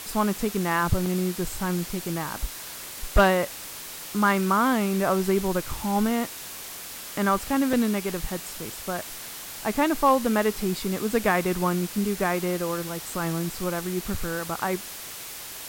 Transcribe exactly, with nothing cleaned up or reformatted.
just want to take a nap. I'm going to use this time to take a nap. But my mind, I was able to calm it, and I was kind of in a negative headspace, but I kind of followed the meditation. It was a guided one. You can do guided or like silence, whatever you prefer, but I